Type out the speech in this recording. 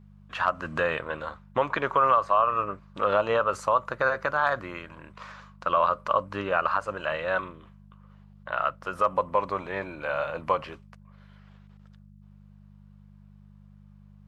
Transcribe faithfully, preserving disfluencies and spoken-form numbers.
مش حد اتضايق منها. ممكن يكون الاسعار غالية، بس هو انت كده كده عادي. انت لو هتقضي على حسب الايام هتظبط برضو الايه ال- البادجت.